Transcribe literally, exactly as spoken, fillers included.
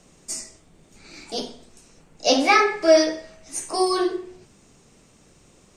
Example, school,